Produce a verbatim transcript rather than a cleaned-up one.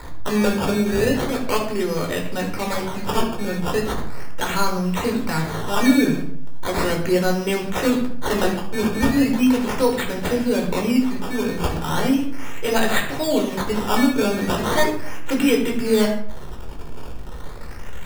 om man som læser oplever, at man kommer i kontakt med en tekst, der har nogle ting, der er fremmede. Altså bliver der nævnt ting, som man udviklet lige kan forstå, hvis man tilhører en lille kultur eller sin egen, eller at sproget måske fremmedgør med sig selv, fordi at det bliver